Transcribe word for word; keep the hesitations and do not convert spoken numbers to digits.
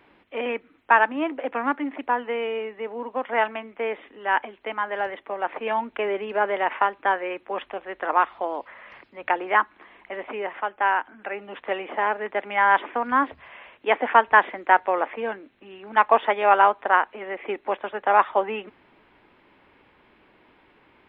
Eh, para mí el, el problema principal de, de Burgos realmente es la, el tema de la despoblación que deriva de la falta de puestos de trabajo de calidad. Es decir, hace falta reindustrializar determinadas zonas y hace falta asentar población. Y una cosa lleva a la otra, es decir, puestos de trabajo dignos